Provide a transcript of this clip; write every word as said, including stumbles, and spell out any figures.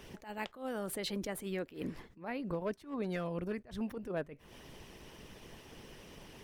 Tadako edo ze sentsazioekin. Bai, gogotsu, baina urduritasun puntu batek.